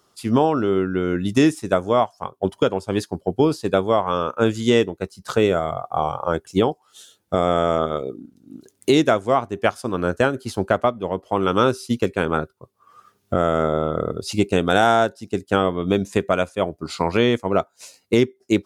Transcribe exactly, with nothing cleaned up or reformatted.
effectivement, le, le, l'idée, c'est d'avoir, enfin, en tout cas dans le service qu'on propose, c'est d'avoir un, un V A donc attitré à, à, à un client euh, et d'avoir des personnes en interne qui sont capables de reprendre la main si quelqu'un est malade, quoi. Euh, si quelqu'un est malade, si quelqu'un même fait pas l'affaire, on peut le changer. Enfin voilà. Et, et